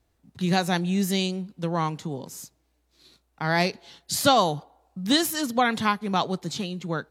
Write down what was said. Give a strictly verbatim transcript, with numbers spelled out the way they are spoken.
because I'm using the wrong tools. All right? So this is what I'm talking about with the change work